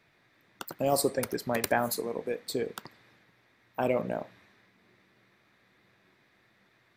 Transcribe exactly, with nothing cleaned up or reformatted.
I also think this might bounce a little bit too. I don't know.